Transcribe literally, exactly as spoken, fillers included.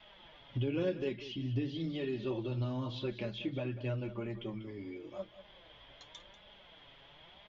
De l'index il désignait les ordonnances qu'un subalterne collait au mur.